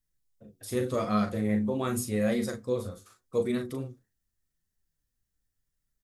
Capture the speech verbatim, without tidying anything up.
¿cierto? A, a tener como ansiedad y esas cosas. ¿Qué opinas tú?